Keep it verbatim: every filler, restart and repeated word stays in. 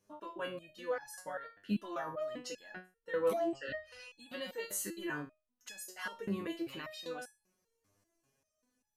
but when you do ask for it, people are willing to give. They're willing to, even if it's, you know, just helping you make a connection with